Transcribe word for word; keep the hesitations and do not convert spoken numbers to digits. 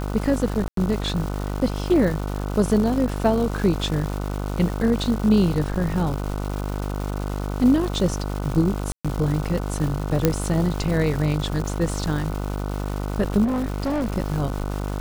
because of her conviction that here was another fellow creature in urgent need of her help. And not just boots and blankets and better sanitary arrangements this time, but the more delicate help